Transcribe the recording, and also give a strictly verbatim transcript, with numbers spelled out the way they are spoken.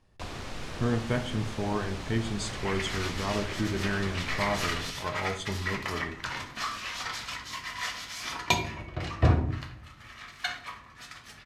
Her affection for and patience towards her valetudinarian father are also noteworthy.